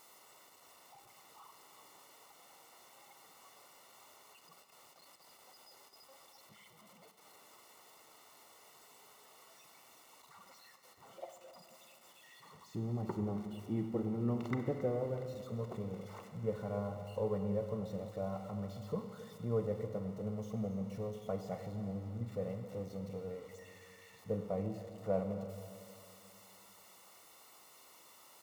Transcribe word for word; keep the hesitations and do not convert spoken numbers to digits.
Sí, me imagino. Y por ejemplo, ¿no- ¿nunca te ha dado ganas así como que viajar a- o venir a conocer acá a México? Digo, ya que también tenemos como muchos paisajes muy diferentes dentro de, del país, claramente.